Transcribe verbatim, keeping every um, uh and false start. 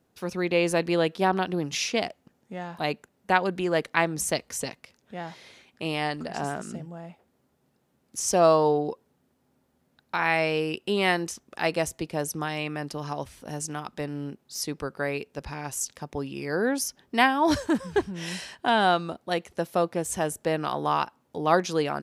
for three days, I'd be like, yeah, I'm not doing shit. Yeah. Like that would be like, I'm sick, sick. Yeah. And, um, the same way. So I, and I guess because my mental health has not been super great the past couple years now, mm-hmm. um, like the focus has been a lot largely on